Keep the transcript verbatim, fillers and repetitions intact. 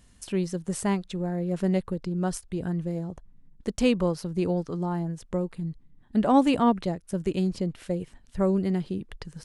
mysteries of the sanctuary of iniquity must be unveiled, the tables of the old alliance broken, and all the objects of the ancient faith thrown in a heap to the